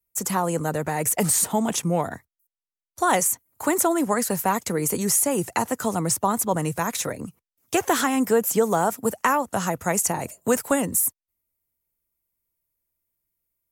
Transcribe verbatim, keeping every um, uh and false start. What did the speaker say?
Italian leather bags, and so much more. Plus, Quince only works with factories that use safe, ethical, and responsible manufacturing. Get the high-end goods you'll love without the high price tag with Quince.